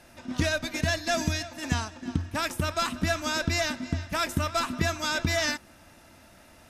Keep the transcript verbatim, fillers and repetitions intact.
جابقر اللوتنا كاك صباح بيم وابيه كاك صباح بيم وابيه